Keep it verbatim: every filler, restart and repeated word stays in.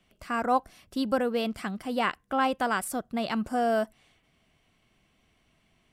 ทารกที่บริเวณถังขยะใกล้ตลาดสดในอำเภอ